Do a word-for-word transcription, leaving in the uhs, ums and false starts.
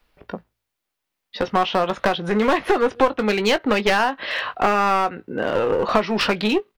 Сейчас Маша расскажет, занимается она спортом или нет, но я э, хожу шаги,